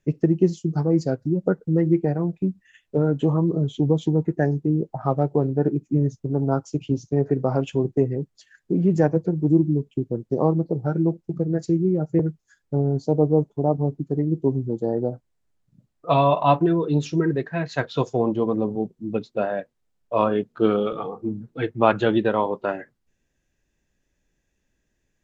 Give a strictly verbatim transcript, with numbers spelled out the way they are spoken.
एक तरीके से शुद्ध हवा ही जाती है। बट मैं ये कह रहा हूँ कि अ, जो हम सुबह सुबह के टाइम पे हवा को अंदर इत- इस- मतलब नाक से खींचते हैं फिर बाहर छोड़ते हैं, तो ये ज्यादातर बुजुर्ग लोग क्यों करते हैं? और मतलब हर लोग को करना चाहिए या फिर अ, सब अगर थोड़ा बहुत ही करेंगे तो भी हो जाएगा? आ, आपने वो इंस्ट्रूमेंट देखा है, सैक्सोफोन, जो मतलब वो बजता है, आ, एक आ, एक बाजा की तरह होता है।